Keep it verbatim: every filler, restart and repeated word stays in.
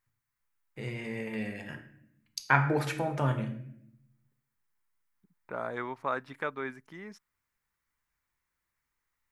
É, aborto espontâneo. Tá, eu vou falar dica dois aqui.